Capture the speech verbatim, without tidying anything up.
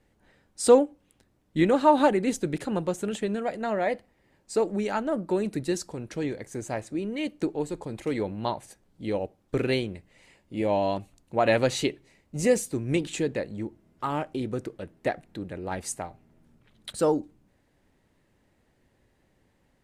So, you know how hard it is to become a personal trainer right now, right? So we are not going to just control your exercise. We need to also control your mouth, your brain, your whatever shit, just to make sure that you are able to adapt to the lifestyle. So